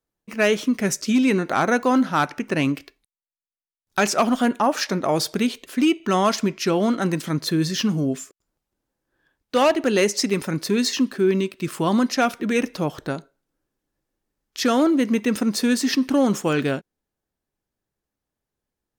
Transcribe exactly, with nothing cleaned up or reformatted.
Königreichen Kastilien und Aragon hart bedrängt. Als auch noch ein Aufstand ausbricht, flieht Blanche mit Joan an den französischen Hof. Dort überlässt sie dem französischen König die Vormundschaft über ihre Tochter. Joan wird mit dem französischen Thronfolger